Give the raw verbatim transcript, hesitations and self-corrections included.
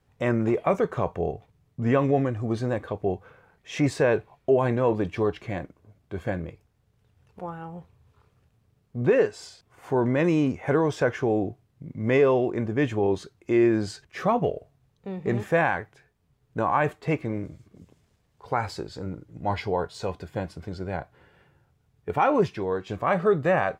And the other couple, the young woman who was in that couple, she said, oh, I know that George can't defend me. Wow. This, for many heterosexual male individuals, is trouble. Mm-hmm. In fact, now I've taken classes in martial arts, self-defense, and things like that. If I was George, if I heard that,